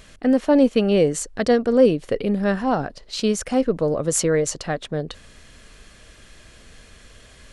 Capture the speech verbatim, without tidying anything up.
And the funny thing is, I don't believe that in her heart she is capable of a serious attachment.